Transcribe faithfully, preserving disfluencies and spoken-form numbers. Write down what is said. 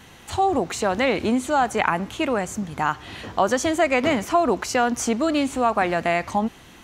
서울 옥션을 인수하지 않기로 했습니다. 어제 신세계는 서울 옥션 지분 인수와 관련해 검